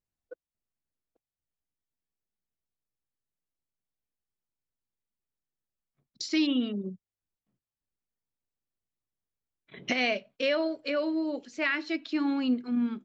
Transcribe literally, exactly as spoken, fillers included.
Sim. É, eu, eu, você acha que um, um,